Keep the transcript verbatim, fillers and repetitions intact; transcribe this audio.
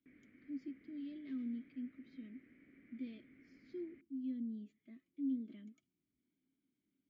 constituye la única incursión de su guionista en el drama.